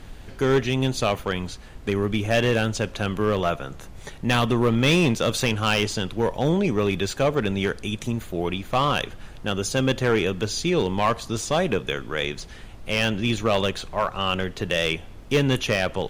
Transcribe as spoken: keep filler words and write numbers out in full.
scourging and sufferings, they were beheaded on September eleventh. Now, the remains of Saint Hyacinth were only really discovered in the year eighteen forty-five. Now, the cemetery of Basile marks the site of their graves, and these relics are honored today in the chapel